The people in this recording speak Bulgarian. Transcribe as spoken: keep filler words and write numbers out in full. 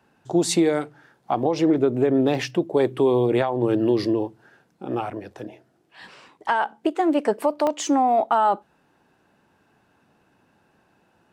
Дискусия, а можем ли да дадем нещо, което реално е нужно на армията ни? А, питам ви какво точно... А...